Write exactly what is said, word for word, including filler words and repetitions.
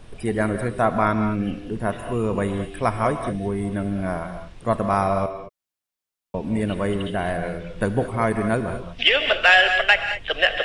chia giang đối ta ban đối ta vừa bày khá hỏi chỉ mùi nâng rọt bà miền ở bày đại từ bốc hơi rồi nới bà